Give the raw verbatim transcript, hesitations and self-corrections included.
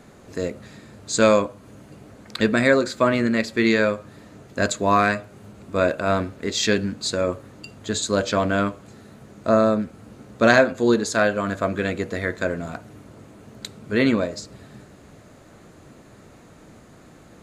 thick. So if my hair looks funny in the next video, that's why, but um, it shouldn't, so just to let y'all know. Um, but I haven't fully decided on if I'm going to get the haircut or not. But anyways,